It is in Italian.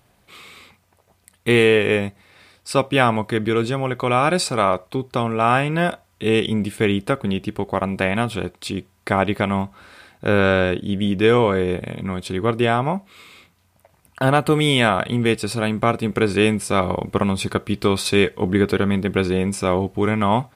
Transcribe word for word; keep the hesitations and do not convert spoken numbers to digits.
E sappiamo che biologia molecolare sarà tutta online e indifferita, quindi tipo quarantena, cioè ci caricano eh, i video e noi ce li guardiamo. Anatomia invece sarà in parte in presenza, però non si è capito se obbligatoriamente in presenza oppure no.